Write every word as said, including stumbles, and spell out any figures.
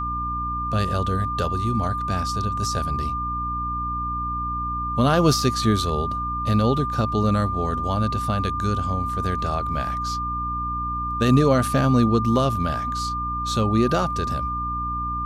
by Elder W. Mark Bassett of the seventy. When I was six years old, an older couple in our ward wanted to find a good home for their dog Max. They knew our family would love Max, so we adopted him.